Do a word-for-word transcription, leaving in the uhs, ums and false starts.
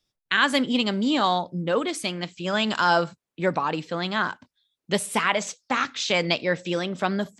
as I'm eating a meal, noticing the feeling of your body filling up, the satisfaction that you're feeling from the